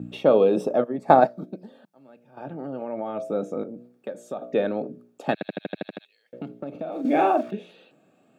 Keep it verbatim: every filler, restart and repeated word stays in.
show is every time. I'm like, I don't really want to watch this. I get sucked in ten. I'm like, oh god.